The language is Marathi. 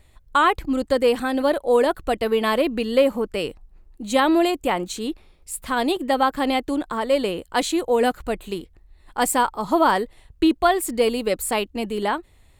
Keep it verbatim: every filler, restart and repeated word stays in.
आठ मृतदेहांवर ओळख पटविणारे बिल्ले होते, ज्यामुळे त्यांची स्थानिक दवाखान्यातून आलेले अशी ओळख पटली, असा अहवाल पीपल्स डेली वेबसाईटने दिला.